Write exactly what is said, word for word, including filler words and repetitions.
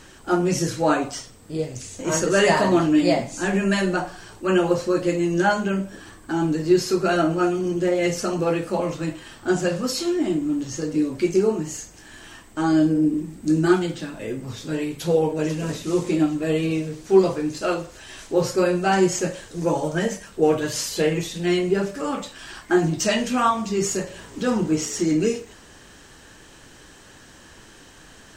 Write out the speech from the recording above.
and Missus White. Yes, it's a very common name. Yes. I remember when I was working in London, and they used to uh, one day somebody called me and said, "What's your name?" And I said, "Digo, Kitty Gomez." And the manager, it was very tall, very nice looking, and very full of himself, was going by. He said, "Gomez, what a strange name you've got." And he turned round, he said, "Don't be silly.